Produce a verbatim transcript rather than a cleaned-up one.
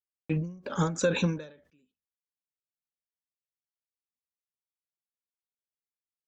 didn't answer him directly.